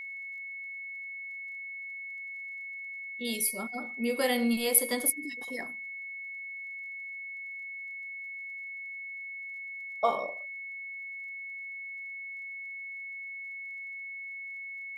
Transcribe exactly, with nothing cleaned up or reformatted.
Isso, aham. Mil Guarani é setenta centavos de real. Ó,